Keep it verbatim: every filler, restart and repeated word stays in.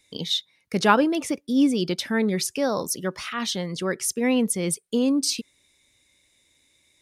niche. Kajabi makes it easy to turn your skills, your passions, your experiences into